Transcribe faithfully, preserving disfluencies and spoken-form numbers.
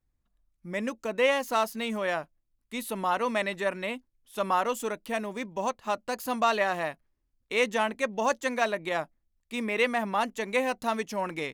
ਮੈਨੂੰ ਕਦੇ ਅਹਿਸਾਸ ਨਹੀਂ ਹੋਇਆ ਕਿ ਸਮਾਰੋਹ ਮੈਨੇਜਰ ਨੇ ਸਮਾਰੋਹ ਸੁਰੱਖਿਆ ਨੂੰ ਵੀ ਬਹੁਤ ਹੱਦ ਤੱਕ ਸੰਭਾਲਿਆ ਹੈ। ਇਹ ਜਾਣ ਕੇ ਬਹੁਤ ਚੰਗਾ ਲੱਗਿਆ ਕਿ ਮੇਰੇ ਮਹਿਮਾਨ ਚੰਗੇ ਹੱਥਾਂ ਵਿੱਚ ਹੋਣਗੇ।